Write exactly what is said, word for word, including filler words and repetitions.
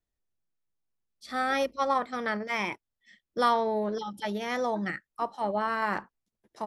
ใช่เพราะเราเท่านั้นแหละเราเราจะแย่ลงอ่ะก็เพราะว่า